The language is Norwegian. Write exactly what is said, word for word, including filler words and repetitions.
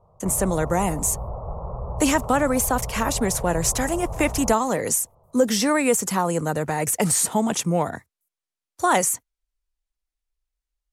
and similar brands. They have buttery soft cashmere sweaters starting at fifty dollars, luxurious Italian leather bags, and so much more. Plus,